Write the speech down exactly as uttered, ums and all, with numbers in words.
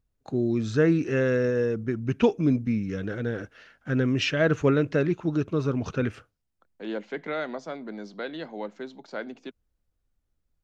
وازاي آه، ب- بتؤمن بيه؟ يعني انا انا مش عارف، ولا انت ليك وجهة نظر مختلفة؟ هي الفكرة مثلا بالنسبة لي، هو الفيسبوك ساعدني كتير